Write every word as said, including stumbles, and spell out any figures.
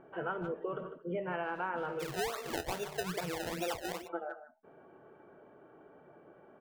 en el motor generarà l'emissió de gasos contaminants de l'atmosfera.